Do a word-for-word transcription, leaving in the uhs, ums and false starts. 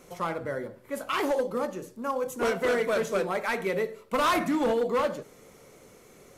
trying to bury him. Because I hold grudges. No, it's not but, very Christian-like. I get it. But I do hold grudges.